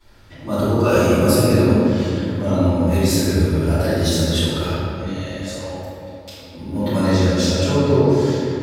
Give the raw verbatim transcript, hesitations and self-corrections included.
まあ、どこか言いませんけども、まあ、あの恵比寿あたりでしたでしょうか、えー、その元マネージャーの社長と